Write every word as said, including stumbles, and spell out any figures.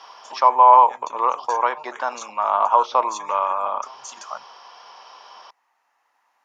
ان شاء الله قريب جدا هوصل